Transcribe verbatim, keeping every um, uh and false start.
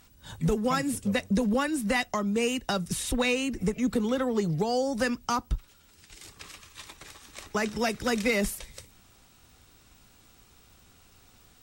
The ones that the ones that are made of suede that you can literally roll them up like like like this.